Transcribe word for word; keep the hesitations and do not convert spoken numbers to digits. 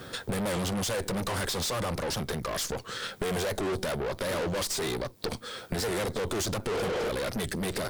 niin meillä on semmoinen seitsemän kahdeksan sadan prosentin kasvu viimeiseen kuuteen vuoteen ja on vasta siivattu. Niin se kertoo kyllä sitä potentiaalia, että mikä,